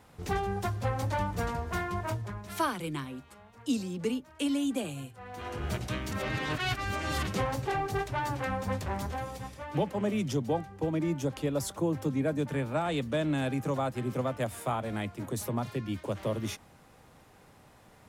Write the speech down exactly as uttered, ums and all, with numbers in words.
Fahrenheit, i libri e le idee. Buon pomeriggio, buon pomeriggio a chi è all'ascolto di Radio tre Rai e ben ritrovati e ritrovate a Fahrenheit in questo martedì quattordici